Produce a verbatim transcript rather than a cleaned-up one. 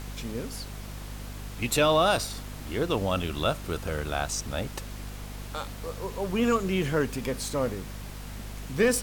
She is? You tell us. You're the one who left with her last night. Uh, we don't need her to get started. This